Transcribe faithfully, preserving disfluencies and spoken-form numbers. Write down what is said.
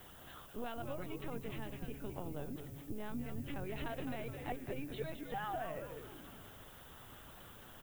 Well, I've already told you how to pickle olives. Now I'm going to tell you how to make a beetroot salad.